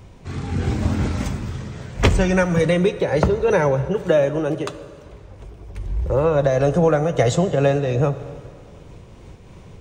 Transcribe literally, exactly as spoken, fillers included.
xê năm thì đem biết chạy xuống cái nào rồi, nút đề luôn anh chị. Đó, đề lên cái vô lăng nó chạy xuống chạy lên liền không.